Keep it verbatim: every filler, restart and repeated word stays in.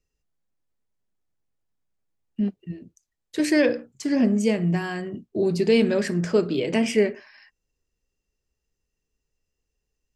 嗯，就是就是很简单，我觉得也没有什么特别，但是